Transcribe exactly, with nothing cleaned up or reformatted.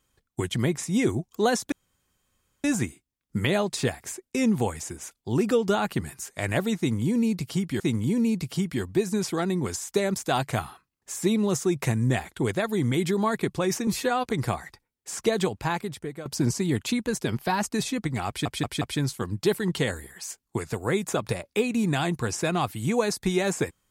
which makes you less busy. Mail checks, invoices, legal documents, and everything you need to keep your thing you need to keep your business running with Stamps dot com. Seamlessly connect with every major marketplace and shopping cart. Schedule package pickups and see your cheapest and fastest shipping options from different carriers with rates up to eighty-nine percent off U S P S and